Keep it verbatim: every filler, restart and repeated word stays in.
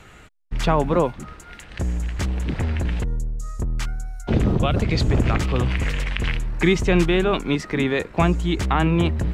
Ciao bro. Guardate che spettacolo. Cristian Belo mi scrive: quanti anni